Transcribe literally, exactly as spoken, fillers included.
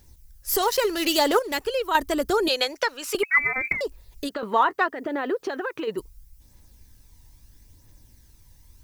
Social మీడియాలో నకిలీ వార్తలతో నేనెంత విసిగి ఇక వార్తా కథనాలు చదవట్లేదు.